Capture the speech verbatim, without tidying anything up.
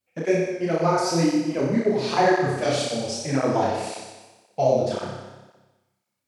And then, you know, lastly, you know, we will hire professionals in our life all the time.